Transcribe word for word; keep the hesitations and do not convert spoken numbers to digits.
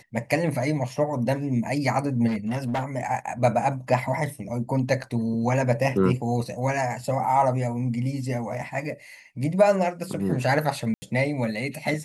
بتكلم في اي مشروع قدام اي عدد من الناس، بعمل ببقى ابجح واحد في الاي كونتاكت، ولا بتهته، مم. ولا سواء عربي او انجليزي او اي حاجه. جيت بقى النهارده الصبح مم. مش عارف عشان مش نايم ولا ايه، تحس